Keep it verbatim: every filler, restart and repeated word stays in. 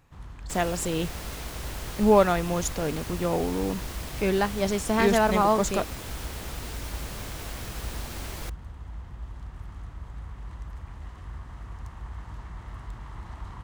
sellaisia huonoja muistoja niin kuin jouluun. Kyllä, ja siis sehän just se varmaan niin, onkin. Koska